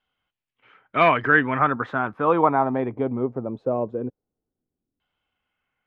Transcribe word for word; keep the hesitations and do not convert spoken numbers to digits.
Oh, agreed one hundred percent. Philly went out and made a good move for themselves, and